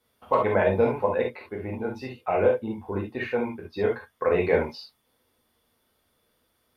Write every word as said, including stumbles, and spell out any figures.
Nachbargemeinden von Egg befinden sich alle im politischen Bezirk Bregenz.